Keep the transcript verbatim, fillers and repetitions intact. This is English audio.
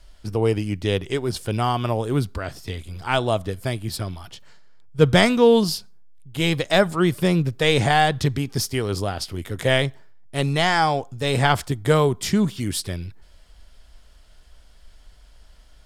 the way that you did. It was phenomenal. It was breathtaking. I loved it. Thank you so much. The Bengals gave everything that they had to beat the Steelers last week, okay? And now they have to go to Houston